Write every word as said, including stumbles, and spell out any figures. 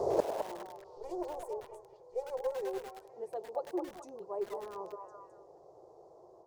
they were listening, they were worried, and it's like, what can we do right now